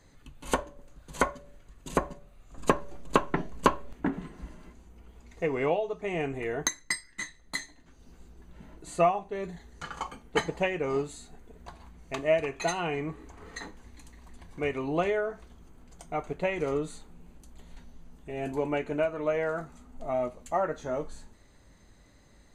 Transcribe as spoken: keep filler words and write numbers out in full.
Okay, we oiled the pan here, salted the potatoes, and added thyme. Made a layer of potatoes, and we'll make another layer of artichokes.